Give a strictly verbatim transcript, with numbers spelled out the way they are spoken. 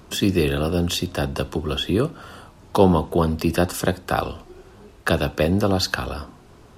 Considera la densitat de població com a quantitat fractal, que depèn de l'escala.